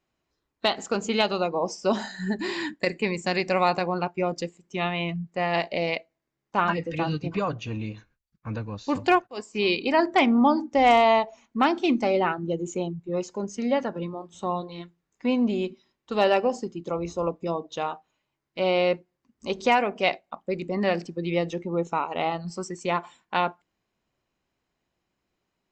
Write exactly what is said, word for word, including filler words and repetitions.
Beh, sconsigliato ad agosto, perché mi sono ritrovata con la pioggia effettivamente e Ah, è il tante, periodo di tante piogge lì, ad agosto. Purtroppo sì, in realtà in molte, ma anche in Thailandia ad esempio, è sconsigliata per i monsoni, quindi tu vai ad agosto e ti trovi solo pioggia. E- è chiaro che ah, poi dipende dal tipo di viaggio che vuoi fare, eh. Non so se sia eh,